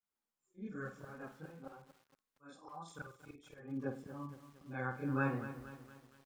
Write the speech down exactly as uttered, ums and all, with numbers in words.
Fever for the Flava was also featured in the film American Wedding.